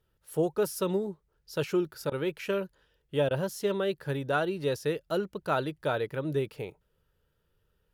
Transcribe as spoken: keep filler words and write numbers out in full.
Focus समूह, सशुल्क सर्वेक्षण या रहस्यमय खरीदारी जैसे अल्पकालिक कार्यक्रम देखें।